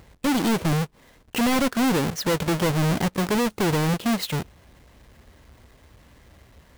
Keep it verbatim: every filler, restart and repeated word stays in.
In the evening, dramatic readings were to be given at the Little Theatre in King Street.